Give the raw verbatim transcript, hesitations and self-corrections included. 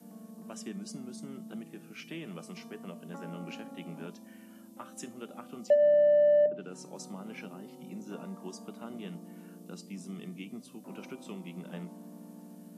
Was wir wissen müssen, damit wir verstehen, was uns später noch in der Sendung beschäftigen wird. achtzehnhundertachtundsiebzig hatte das Osmanische Reich die Insel an Großbritannien, das diesem im Gegenzug Unterstützung gegen ein